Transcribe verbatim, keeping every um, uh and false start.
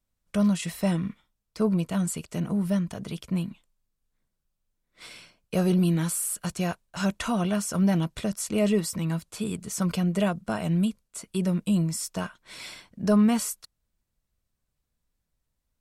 arton och tjugofem tog mitt ansikte en oväntad riktning. Jag vill minnas att jag hört talas om denna plötsliga rusning av tid som kan drabba en mitt i de yngsta, de mest